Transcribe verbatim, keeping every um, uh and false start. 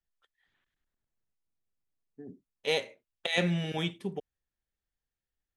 É, é muito bom.